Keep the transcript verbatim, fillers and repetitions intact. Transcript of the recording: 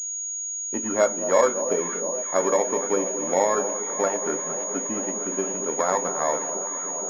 If you have the yard space, I would also place large planters in strategic positions around the house